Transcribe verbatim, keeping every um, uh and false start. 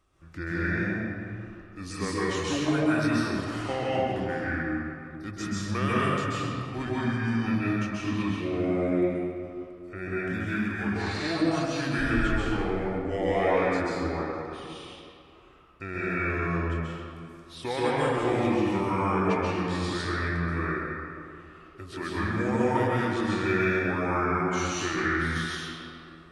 game is that a story isn't complicated. It's meant to put you into the world and give you a short experience on why it's like this. And Sonic Chronicles is very much the same thing. It's like you want to make this game where you're in space